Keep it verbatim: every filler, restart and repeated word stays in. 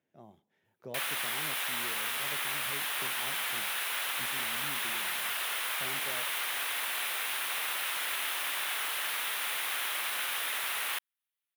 og gå op til faren og sige, jeg vil gerne have den ånd, som ligesom er min del af det. Så han gør,